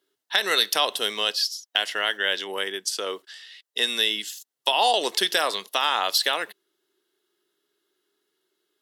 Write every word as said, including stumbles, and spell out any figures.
hadn't really talked to him much after I graduated. So in the fall of two thousand five, Skyler